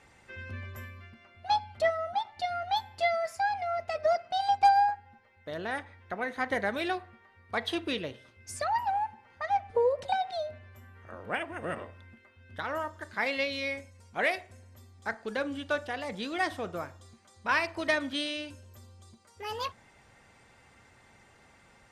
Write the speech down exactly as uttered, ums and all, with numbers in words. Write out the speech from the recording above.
મિટ્ટુ મિટ્ટુ મિટ્ટુ સોનું તે દૂધ પી લીધું? પહેલા તમારી સાથે રમી લો, પછી પી લઈશ. સોનું હવે ભૂખ લાગી. ચાલો આપણે ખાઈ લઈએ. અરે આ કુદમજી તો ચાલ્યા જીવડા શોધવા. બાય કુદમજી. મને